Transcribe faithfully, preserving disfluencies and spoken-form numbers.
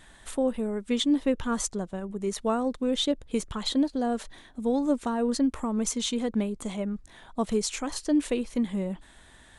For her a vision of her past lover, with his wild worship, his passionate love, of all the vows and promises she had made to him, of his trust and faith in her.